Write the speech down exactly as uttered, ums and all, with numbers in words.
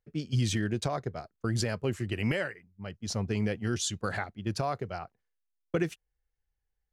be easier to talk about. For example, if you're getting married, it might be something that you're super happy to talk about. But if